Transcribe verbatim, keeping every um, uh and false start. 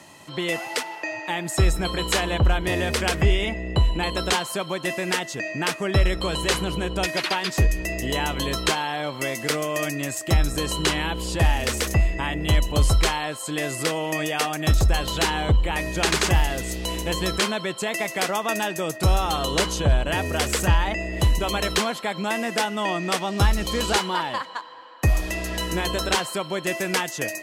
Бит, эм сис на прицеле, промилле в крови. На этот раз все будет иначе. Нахуй лирику, здесь нужны только панчи. Я влетаю в игру, ни с кем здесь не общаюсь. Они пускают слезу, я уничтожаю, как Джон Чайлдс. Если ты на бите, как корова на льду, то лучше рэп бросай. Дома рифмуешь, как Ной на Дону, но в онлайне ты замай. На этот раз все будет иначе.